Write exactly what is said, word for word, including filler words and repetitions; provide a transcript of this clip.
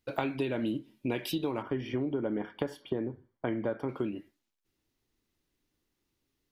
al-Daylami naquit dans la région de la mer Caspienne à une date inconnue.